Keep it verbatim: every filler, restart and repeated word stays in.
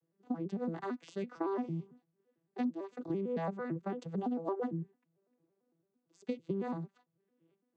point of him actually crying, and definitely never in front of another woman. Speaking of,